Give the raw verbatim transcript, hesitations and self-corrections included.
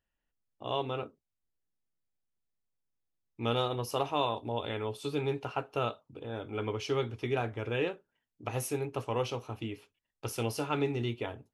اه ما انا ما انا انا الصراحه ما يعني مبسوط ان انت حتى ب- آه، لما بشوفك بتجري على الجرايه، بحس ان انت فراشه وخفيف. بس نصيحه مني ليك يعني،